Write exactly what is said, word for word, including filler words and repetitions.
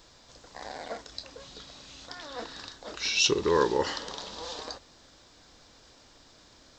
She's so adorable.